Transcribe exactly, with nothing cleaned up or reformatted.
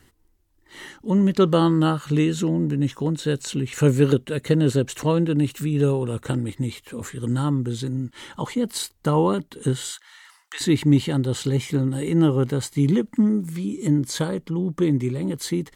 Unmittelbar nach Lesungen bin ich grundsätzlich verwirrt, erkenne selbst Freunde nicht wieder oder kann mich nicht auf ihre Namen besinnen. Auch jetzt dauert es, bis ich mich an das Lächeln erinnere, das die Lippen wie in Zeitlupe in die Länge zieht,